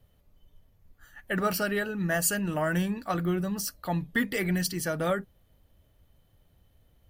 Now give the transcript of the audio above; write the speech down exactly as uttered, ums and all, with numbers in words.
Adversarial machine learning algorithms compete against each other